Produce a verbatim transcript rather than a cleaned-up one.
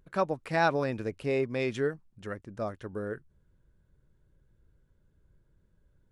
"A couple cattle into the cave, Major," directed Doctor Burt.